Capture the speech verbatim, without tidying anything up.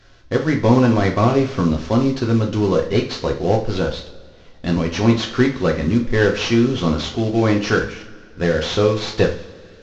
Every bone in my body, from the funny to the medulla, aches like all possessed, and my joints creak like a new pair of shoes on a schoolboy in church. They are so stiff.